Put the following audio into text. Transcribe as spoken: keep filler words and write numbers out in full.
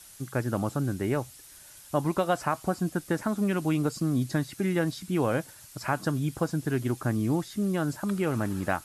까지 넘어섰는데요. 물가가 사 퍼센트대 상승률을 보인 것은 이천십일 년 십이월 사 점 이 퍼센트를 기록한 이후 십 년 삼 개월 만입니다.